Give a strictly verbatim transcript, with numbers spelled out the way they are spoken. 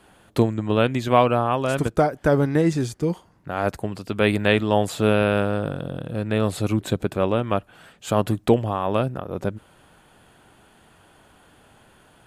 Tom Dumoulin die ze wouden halen. Is toch Taiwanese is het toch? Nou, het komt uit een beetje Nederlandse, uh, Nederlandse roots heb het wel, hè. Maar ze zouden natuurlijk Tom halen. Nou, dat heb